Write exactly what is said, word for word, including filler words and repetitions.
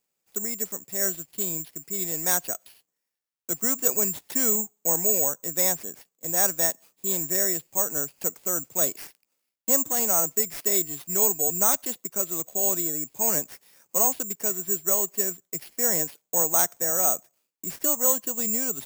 three different pairs of teams competing in matchups. The group that wins two or more advances. In that event, he and various partners took third place. Him playing on a big stage is notable not just because of the quality of the opponents, but also because of his relative experience or lack thereof. He's still relatively new to the